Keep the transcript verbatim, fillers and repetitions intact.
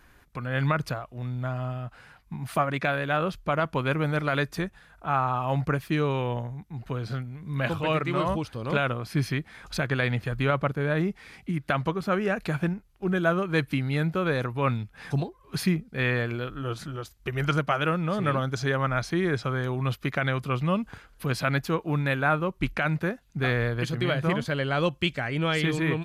poner en marcha una fábrica de helados para poder vender la leche a un precio pues mejor, competitivo, ¿no? Y justo, ¿no? Claro, sí, sí. O sea que la iniciativa parte de ahí, y tampoco sabía que hacen un helado de pimiento de Herbón. ¿Cómo? Sí, eh, los, los pimientos de Padrón, ¿no? Sí. Normalmente se llaman así, eso de unos pican y otros no. Pues han hecho un helado picante de, ah, de eso pimiento. Te iba a decir, o sea, el helado pica, ahí no hay sí, un, sí.